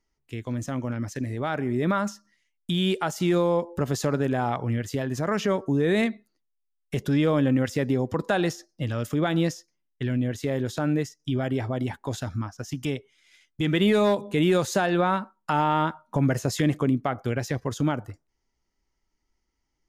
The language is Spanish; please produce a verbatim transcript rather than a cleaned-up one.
que comenzaron con almacenes de barrio y demás, y ha sido profesor de la Universidad del Desarrollo, U D D, estudió en la Universidad Diego Portales, en la Adolfo Ibáñez, en la Universidad de los Andes y varias, varias cosas más. Así que bienvenido, querido Salva, a Conversaciones con Impacto. Gracias por sumarte.